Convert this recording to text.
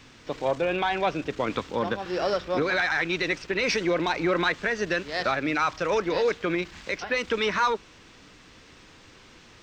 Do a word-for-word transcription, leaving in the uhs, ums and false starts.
of order, and mine wasn't a point of order. Some of the others were... I, I need an explanation. You're my, you're my president. Yes. I mean, after all, you yes. owe it to me. Explain I... to me how...